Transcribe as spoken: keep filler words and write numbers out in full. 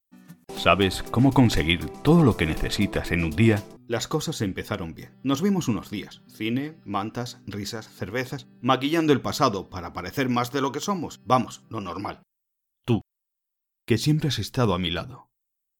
¿Sabes cómo conseguir todo lo que necesitas en un día? Las cosas empezaron bien. Nos vimos unos días. Cine, mantas, risas, cervezas, maquillando el pasado para parecer más de lo que somos. Vamos, lo normal. Tú, que siempre has estado a mi lado.